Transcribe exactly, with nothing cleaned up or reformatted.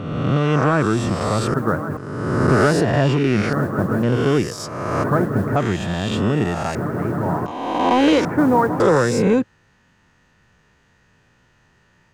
million drivers who trust Progressive. Progressive Casualty Insurance Company and affiliates. Price and coverage match limited by state law. Only at True North Stores.